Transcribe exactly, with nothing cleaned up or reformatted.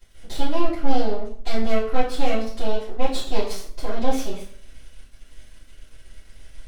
King and queen and their courtiers gave rich gifts to Odysseus.